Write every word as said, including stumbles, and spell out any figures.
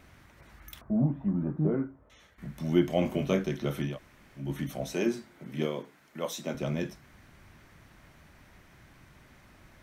Ou, si vous êtes seul, vous pouvez prendre contact avec la Fédération Thrombophile française via leur site internet